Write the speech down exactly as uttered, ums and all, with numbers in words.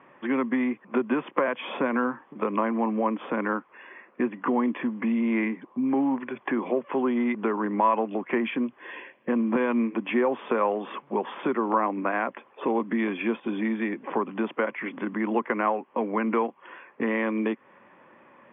It's going to be the dispatch center, the nine one one center, is going to be moved to hopefully the remodeled location, and then the jail cells will sit around that. So it would be as just as easy for the dispatchers to be looking out a window, and they